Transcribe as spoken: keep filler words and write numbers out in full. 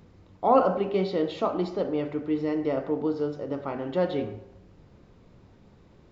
All applications shortlisted may have to present their proposals at the final judging